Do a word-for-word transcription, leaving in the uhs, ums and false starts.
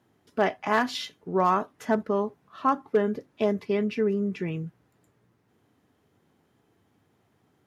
by Ash Ra Tempel, Hawkwind and Tangerine Dream.